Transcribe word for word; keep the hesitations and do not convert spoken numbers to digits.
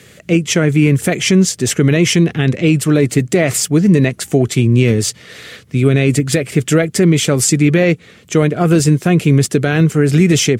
H I V infections, discrimination and AIDS-related deaths within the next fourteen years. The UNAIDS Executive Director, Michel Sidibé, joined others in thanking Mister Ban for his leadership